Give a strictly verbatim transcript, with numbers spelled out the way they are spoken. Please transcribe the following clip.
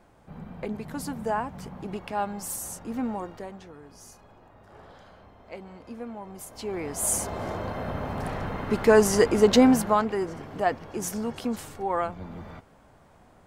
And because of that, it becomes even more dangerous and even more mysterious. Because it's a James Bond that is looking for